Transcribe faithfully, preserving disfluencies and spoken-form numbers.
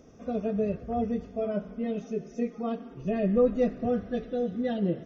To, żeby tworzyć po raz pierwszy przykład, że ludzie w Polsce chcą zmiany.